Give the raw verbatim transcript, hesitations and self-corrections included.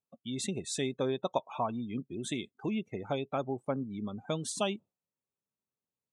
而星期四對德國下議院表示，土耳其係大部分移民向西